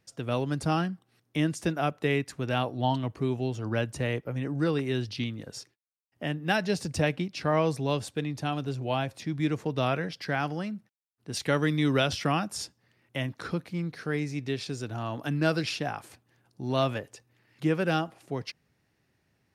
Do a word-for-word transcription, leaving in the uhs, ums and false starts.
development time, instant updates without long approvals or red tape. I mean, it really is genius. And not just a techie, Charles loves spending time with his wife, two beautiful daughters, traveling, discovering new restaurants, and cooking crazy dishes at home. Another chef. Love it. Give it up for